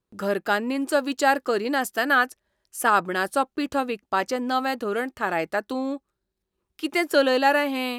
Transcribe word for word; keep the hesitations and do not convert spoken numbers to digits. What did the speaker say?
घरकान्नींचो विचार करिनासतनाच साबणाचो पिठो विकपाचें नवें धोरण थारायता तूं? कितें चलयलां रे हें?